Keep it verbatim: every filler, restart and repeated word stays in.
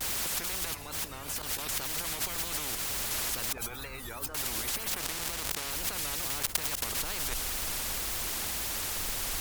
Cylinder ಮತ್ತು ನಾನು ಸ್ವಲ್ಪ ಸಂಭ್ರಮ ಪಡ್ಬೋದು. ಸದ್ಯದಲ್ಲೇ ಯಾವುದಾದ್ರೂ ವಿಶೇಷ ದಿನ ಬರುತ್ತಾ ಅಂತ ನಾನು ಆಶ್ಚರ್ಯ ಪಡ್ತಾ ಇದ್ದೆ.